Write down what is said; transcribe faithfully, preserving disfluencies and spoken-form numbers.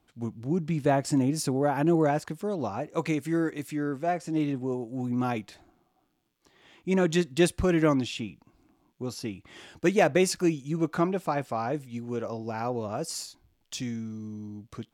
w- would be vaccinated. So we're, I know we're asking for a lot. Okay, if you're if you're vaccinated, we'll, we might, you know, just just put it on the sheet. We'll see. But yeah, basically, you would come to five five. You would allow us to put